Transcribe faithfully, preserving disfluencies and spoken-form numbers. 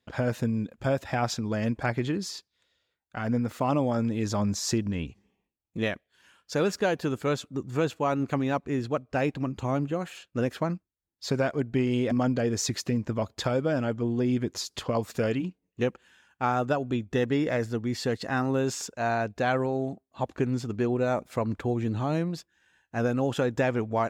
Perth and Perth house and land packages. And then the final one is on Sydney. Yeah. So let's go to the first. The first one coming up is what date and what time, Josh? The next one? So that would be Monday the sixteenth of October, and I believe it's twelve thirty. Yep. Uh, that will be Debbie as the research analyst, uh, Daryl Hopkins, the builder from Torsion Homes, and then also David White